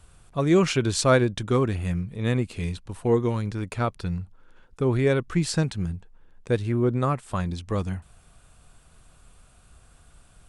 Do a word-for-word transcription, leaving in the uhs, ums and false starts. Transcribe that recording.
Alyosha decided to go to him in any case before going to the captain, though he had a presentiment that he would not find his brother.